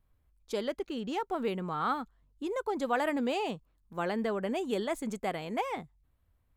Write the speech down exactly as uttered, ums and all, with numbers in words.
செல்லத்துக்கு இடியாப்பம் வேணுமா? இன்னும் கொஞ்சம் வளரணுமே. வளர்ந்த உடனே எல்லாம் செஞ்சு தர்றேன் என்ன?